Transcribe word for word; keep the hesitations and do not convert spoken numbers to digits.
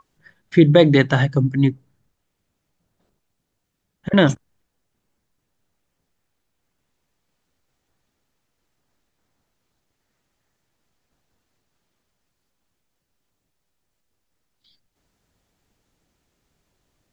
Feedback देता है company को, है ना।